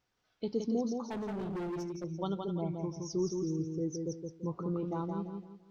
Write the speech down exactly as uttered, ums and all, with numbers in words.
It is most commonly used as one of the metals associated with mokume-gane.